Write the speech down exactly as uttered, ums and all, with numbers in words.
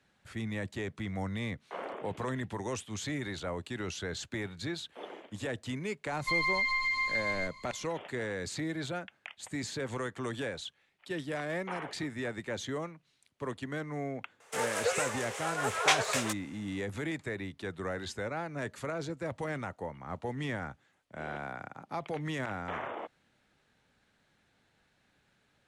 φήνεια και επιμονή ο πρώην υπουργός του ΣΥΡΙΖΑ, ο κύριος Σπίρτζης, για κοινή κάθοδο ε, Πασόκ ε, ΣΥΡΙΖΑ στις ευρωεκλογές και για έναρξη διαδικασιών προκειμένου ε, σταδιακά να φτάσει η ευρύτερη κεντροαριστερά να εκφράζεται από ένα κόμμα, από μία, ε, από μία